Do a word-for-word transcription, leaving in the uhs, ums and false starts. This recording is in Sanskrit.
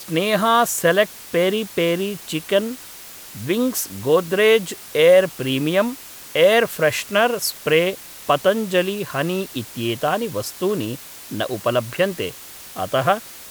Sneha select peri peri chicken wings Godrej air premium air freshener spray Patanjali honey इत्येतानि वस्तूनि न उपलभ्यन्ते अतः